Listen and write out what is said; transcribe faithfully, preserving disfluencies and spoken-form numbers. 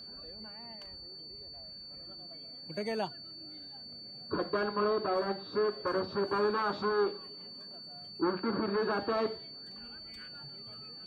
कुठे गेला? खड्ड्यांमुळे बैलांचे बरेचसे बैल असे उलटी फिरले जात आहेत.